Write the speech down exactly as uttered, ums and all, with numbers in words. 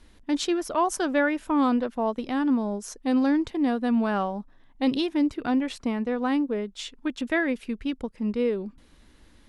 And she was also very fond of all the animals, and learned to know them well, and even to understand their language, which very few people can do.